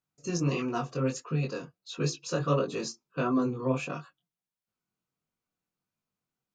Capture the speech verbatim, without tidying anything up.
It is named after its creator, Swiss psychologist Hermann Rorschach.